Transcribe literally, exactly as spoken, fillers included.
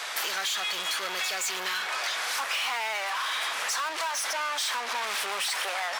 ihrer Shoppingtour mit Jasina. Okay, Zahnpasta, Shampoo und Duschgel.